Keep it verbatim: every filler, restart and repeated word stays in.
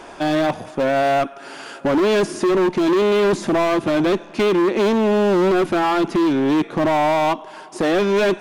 لا يخفى ونيسرك لليسرى فذكر إن نفعت الذكرى سيذكر